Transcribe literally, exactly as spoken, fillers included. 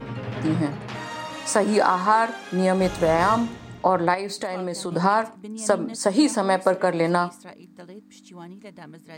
सकती हैं। सही आहार, नियमित व्यायाम और लाइफस्टाइल में सुधार सब सही समय पर कर लेना